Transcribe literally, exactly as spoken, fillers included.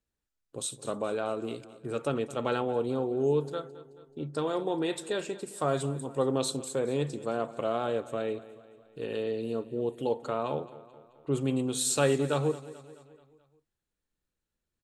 Posso trabalhar ali, exatamente, trabalhar uma horinha ou outra. Então é um momento que a gente faz um- uma programação diferente, vai à praia, vai é, em algum outro local, para os meninos saírem da rotina.